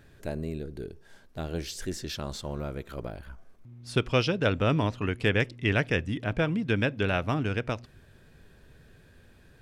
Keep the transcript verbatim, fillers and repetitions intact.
tanné là, de, d'enregistrer ces chansons-là avec Robert. Ce projet d'album entre le Québec et l'Acadie a permis de mettre de l'avant le répertoire.